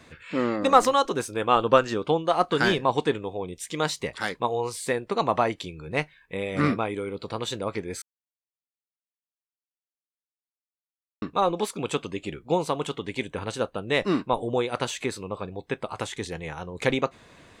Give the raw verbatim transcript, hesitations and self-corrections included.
うん、で、まあその後ですね、まああのバンジーを飛んだ後に、はい、まあホテルの方に着きまして、はい、まあ温泉とか、まあバイキングね、えー、うん、まあいろいろと楽しんだわけです。まあ、あの、ボス君もちょっとできる。ゴンさんもちょっとできるって話だったんで、うん、まあ、重いアタッシュケースの中に持ってったアタッシュケースじゃねえや、あの、キャリーバッグ。